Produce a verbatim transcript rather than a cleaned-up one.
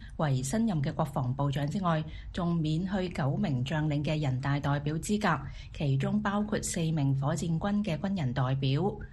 為新任嘅國防部長之外，仲免去九名將領嘅人大代表資格，其中包括四名火箭軍嘅軍人代表。